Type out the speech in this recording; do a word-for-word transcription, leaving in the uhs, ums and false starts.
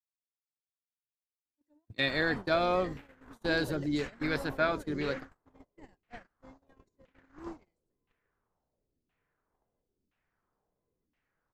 And Eric Dove says of the U S F L, it's going to be like...